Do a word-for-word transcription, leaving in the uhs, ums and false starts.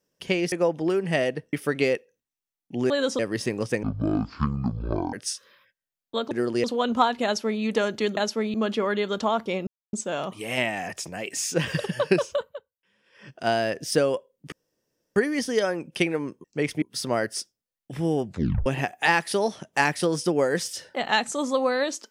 case big old balloon head, we forget literally this every single thing about Kingdom Hearts. Literally, there's one podcast where you don't do that's where you majority of the talking. So yeah, it's nice. uh, so previously on Kingdom Makes Me Smarts, whoa, what ha- Axel? Axel's the worst. Yeah, Axel's the worst.